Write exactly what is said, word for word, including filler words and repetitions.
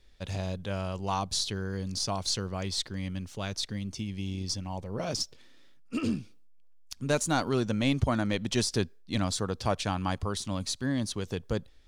that had uh, lobster and soft serve ice cream and flat screen T Vs and all the rest. That's not really the main point I made, but just to, you know, sort of touch on my personal experience with it. But